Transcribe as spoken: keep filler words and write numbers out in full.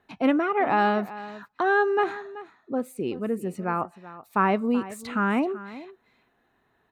In a matter of, um, let's see, what is this, about five weeks time?